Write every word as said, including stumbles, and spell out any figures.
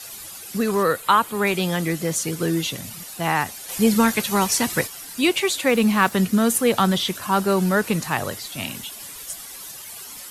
we were operating under this illusion that these markets were all separate. Futures trading happened mostly on the Chicago Mercantile Exchange.